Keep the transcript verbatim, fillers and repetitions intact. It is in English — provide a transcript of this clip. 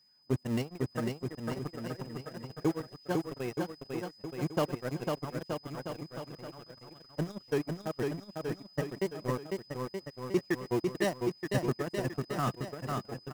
with the name, with the name, with the name, with the name, with the name. It works just the way it is. You tell the rest, you tell the rest, you tell the rest, you tell the rest, and they'll show you, and they'll show you, and they'll show you, or fit, or fit, or fit, or fit your, fit that, fit that, fit that, fit that, fit that,